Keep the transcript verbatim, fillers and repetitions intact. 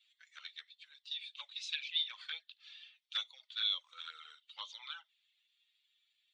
récapitulatif. Donc il s'agit en fait d'un compteur euh, trois en un